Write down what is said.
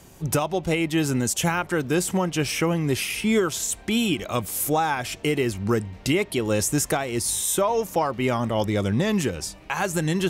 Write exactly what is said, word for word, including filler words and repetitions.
double pages in this chapter. This one just showing the sheer speed of Flash. It is ridiculous. This guy is so far beyond all the other ninjas. As the ninjas